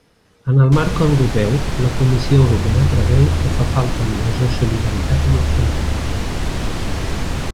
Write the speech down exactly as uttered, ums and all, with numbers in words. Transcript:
En el marc europeu, la Comissió Europea preveu que fa falta major solidaritat amb els fronterers.